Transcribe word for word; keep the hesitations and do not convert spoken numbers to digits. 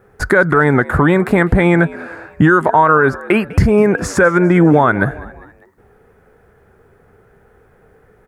Scud during the Korean campaign. Year of honor is eighteen seventy-one.